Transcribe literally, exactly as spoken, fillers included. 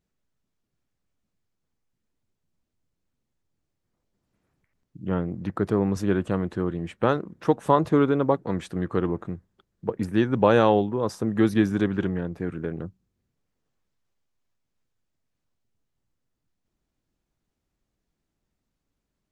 Yani dikkate alınması gereken bir teoriymiş. Ben çok fan teorilerine bakmamıştım, yukarı bakın. Ba izleyeli de bayağı oldu. Aslında bir göz gezdirebilirim yani teorilerine.